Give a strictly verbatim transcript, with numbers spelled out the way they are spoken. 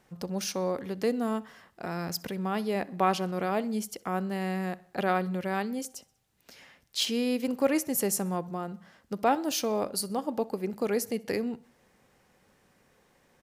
Тому що людина е, сприймає бажану реальність, а не реальну реальність. Чи він корисний, цей самообман? Ну, певно, що з одного боку він корисний тим,